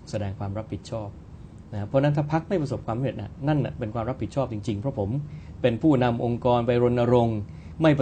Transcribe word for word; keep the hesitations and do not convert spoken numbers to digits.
แสดงความรับผิดชอบนะเพราะนั้นถ้าพรรคไม่ประสบความสำเร็จนะนั่นเป็นความรับผิดชอบจริงๆเพราะผมเป็นผู้นำองค์กรไปรณรงค์ไม่